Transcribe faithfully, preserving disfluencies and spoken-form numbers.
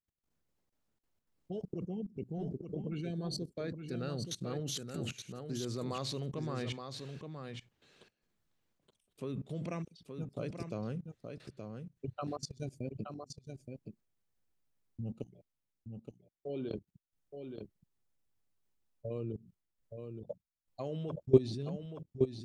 Compra, compra, compra, compra já a massa feita, não, senão se não, senão precisas a massa nunca mais, massa nunca mais. Foi comprar a massa foi feita, tá bem? Feita, tá bem? A massa já feita, a massa já feita. Nunca, nunca. Olha, olha, olha, olha. Há uma coisa, há uma coisa.